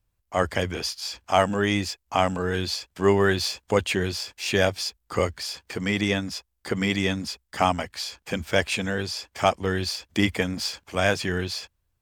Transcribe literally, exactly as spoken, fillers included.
archivists, armories, armorers, brewers, butchers, chefs, cooks, comedians, comedians, comics, confectioners, cutlers, deacons, glaziers,